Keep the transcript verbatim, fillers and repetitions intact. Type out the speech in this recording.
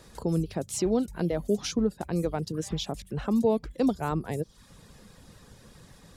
Kommunikation an der Hochschule für Angewandte Wissenschaften Hamburg im Rahmen eines